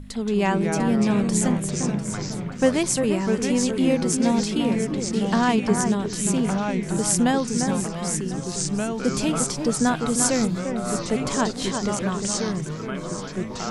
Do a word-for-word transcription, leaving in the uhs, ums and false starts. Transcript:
To reality and not sensibles. For this reality the ear does not hear, the eye does not see, the smell does not perceive, the taste does not discern, the touch does not discern.